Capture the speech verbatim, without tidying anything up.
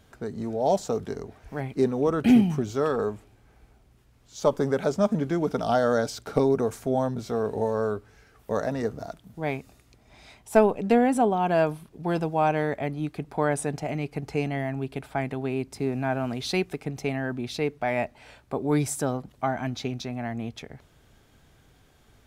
that you also do right. in order to preserve something that has nothing to do with an I R S code or forms or, or, or any of that. Right. So there is a lot of we're the water and you could pour us into any container and we could find a way to not only shape the container or be shaped by it, but we still are unchanging in our nature.